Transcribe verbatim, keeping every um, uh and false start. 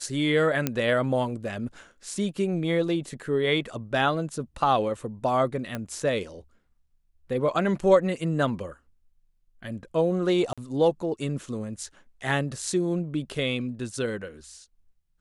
here and there among them, seeking merely to create a balance of power for bargain and sale. They were unimportant in number, and only of local influence, and soon became deserters.